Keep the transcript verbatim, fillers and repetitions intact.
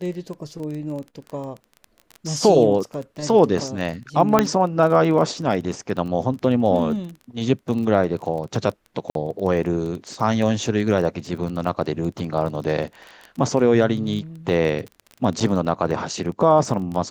レールとかそういうのとか、マシンをそう、使ったりそうとですか、ね。あんまりジム。その長居はしないですけども、本当にうもうんにじゅっぷんぐらいでこう、ちゃちゃっとこう終えるさん、よん種類ぐらいだけ自分の中でルーティンがあるので、まあそれをやうりに行っんて、まあジムの中で走るか、そのまま